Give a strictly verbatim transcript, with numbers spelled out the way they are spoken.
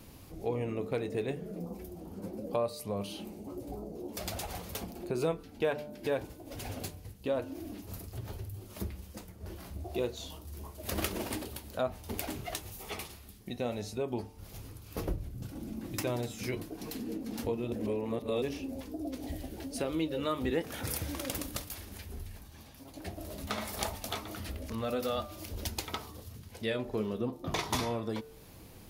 Oyunlu, kaliteli paslar. Kızım gel gel. Gel. Geç. Al. Bir tanesi de bu. Bir tanesi şu odada bulunana dair. Sen miydin lan biri? Bunlara da yem koymadım. Bu arada